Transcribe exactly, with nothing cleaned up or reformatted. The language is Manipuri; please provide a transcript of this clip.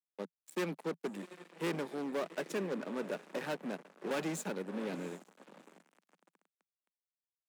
ꯁꯦꯝ ꯈꯣꯠꯄꯒꯤ ꯍꯦꯟꯅ ꯍꯣꯡꯕ ꯑꯆꯪꯃꯟ ꯑꯃꯗ ꯑꯩꯍꯥꯛꯅ ꯋꯥꯔꯤ ꯁꯥꯅꯗꯨꯅ ꯌꯥꯅꯔꯦ꯫